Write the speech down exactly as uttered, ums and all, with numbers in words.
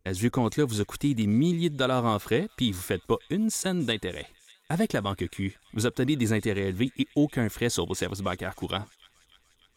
À ce vieux compte-là vous a coûté des milliers de dollars en frais, puis vous ne faites pas une scène d'intérêt. Avec la banque Q, vous obtenez des intérêts élevés et aucun frais sur vos services bancaires courants.